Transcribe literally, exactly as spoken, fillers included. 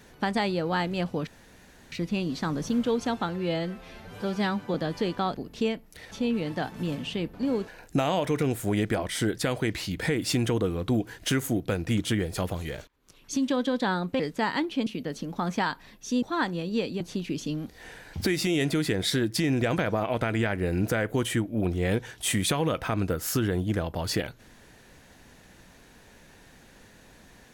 凡在野外灭火十天以上的新州消防员都将获得最高补贴千元的免税六。南澳州政府也表示，将会匹配新州的额度支付本地支援消防员。新州州长贝尔在安全许的情况下，新跨年夜夜期举行。最新研究显示，近两百万澳大利亚人在过去五年取消了他们的私人医疗保险。